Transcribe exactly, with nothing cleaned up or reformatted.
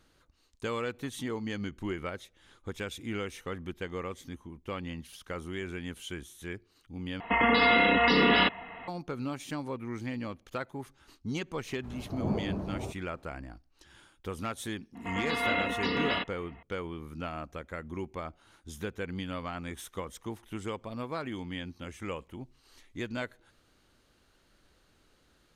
Teoretycznie umiemy pływać, chociaż ilość choćby tegorocznych utonięć wskazuje, że nie wszyscy umiemy. Z całą pewnością w odróżnieniu od ptaków nie posiedliśmy umiejętności latania. To znaczy jest, a raczej była peł, pełna taka grupa zdeterminowanych skoczków, którzy opanowali umiejętność lotu, jednak